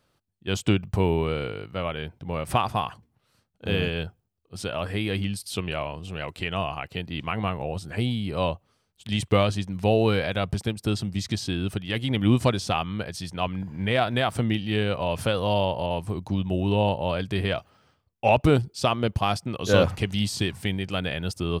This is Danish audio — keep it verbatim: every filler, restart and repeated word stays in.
Jeg stødte på, øh, hvad var det? Det må være farfar. Mm. Øh, og, så, og hey og hilst, som jeg, som jeg jo kender og har kendt i mange, mange år. Sådan, hey, og lige spørge og sige, sådan, hvor øh, er der et bestemt sted, som vi skal sidde? Fordi jeg gik nemlig ud fra det samme, at sige sådan, om nær, nær familie og fader og gudmoder og alt det her, oppe sammen med præsten, og så ja. kan vi se, finde et eller andet andet sted.